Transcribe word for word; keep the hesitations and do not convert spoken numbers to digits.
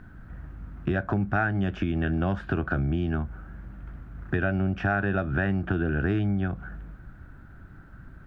e accompagnaci nel nostro cammino per annunciare l'avvento del regno